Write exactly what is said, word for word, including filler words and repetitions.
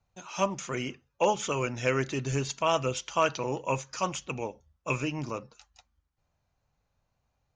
Humphrey also inherited his father's title of Constable of England.